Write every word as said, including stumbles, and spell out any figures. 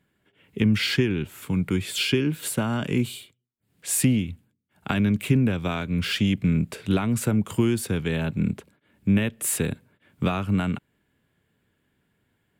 im Schilf, und durchs Schilf sah ich sie, einen Kinderwagen schiebend, langsam größer werdend. Netze waren an